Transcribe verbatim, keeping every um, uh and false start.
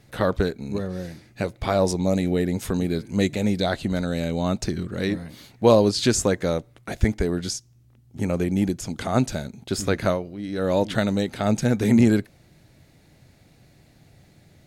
carpet and right, right. have piles of money waiting for me to make any documentary I want to, right? right? Well, it was just like a, I think they were just, you know, they needed some content, just mm-hmm. like how we are all trying to make content. They needed